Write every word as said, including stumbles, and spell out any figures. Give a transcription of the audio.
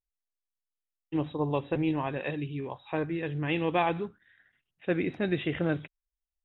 وصلى الله وسلم وعلى آله وأصحابه أجمعين، وبعد، فبإسناد شيخنا